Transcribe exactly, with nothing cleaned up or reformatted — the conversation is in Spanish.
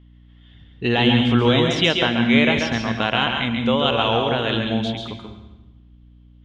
La influencia tanguera se notará en toda la obra del músico.